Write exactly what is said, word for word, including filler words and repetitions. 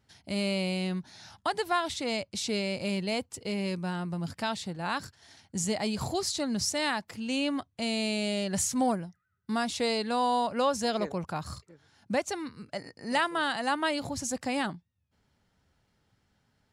עוד דבר שהעלית במחקר שלך, זה הייחוס של נושא האקלים לשמאל, מה שלא לא עוזר לו כל כך. בעצם, למה, למה הייחוס הזה קיים?